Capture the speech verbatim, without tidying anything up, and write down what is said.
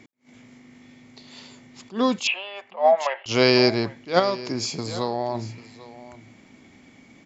включи том и джерри пятый сезон